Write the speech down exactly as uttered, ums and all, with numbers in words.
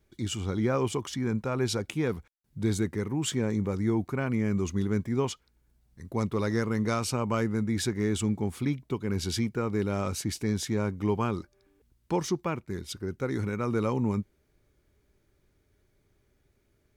y sus aliados occidentales a Kiev desde que Rusia invadió Ucrania en dos mil veintidós. En cuanto a la guerra en Gaza, Biden dice que es un conflicto que necesita de la asistencia global. Por su parte, el secretario general de la ONU,